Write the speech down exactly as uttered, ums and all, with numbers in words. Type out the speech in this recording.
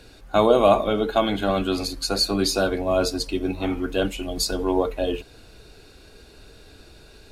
However, overcoming challenges and successfully saving lives has given him redemption on several occasions.